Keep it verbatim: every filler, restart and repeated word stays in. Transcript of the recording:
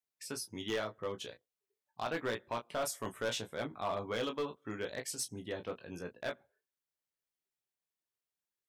Access Media project. Other great podcasts from Fresh F M are available through the access media dot n z app